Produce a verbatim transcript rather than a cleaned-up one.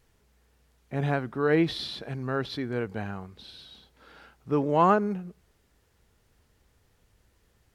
and have grace and mercy that abounds. The one